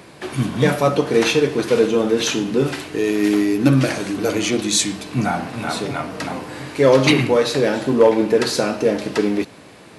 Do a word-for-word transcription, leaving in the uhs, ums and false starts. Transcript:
mm-hmm. e ha fatto crescere questa regione del sud, eh, la regione del sud, no, no, sì. no, no. che oggi può essere anche un luogo interessante anche per investire.